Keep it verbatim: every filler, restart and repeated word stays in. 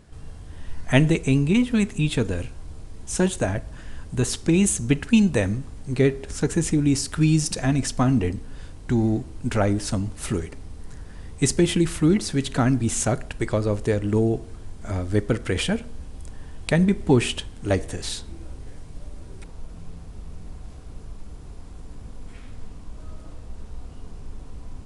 and they engage with each other such that the space between them get successively squeezed and expanded to drive some fluid, especially fluids which can't be sucked because of their low uh, vapor pressure can be pushed like this.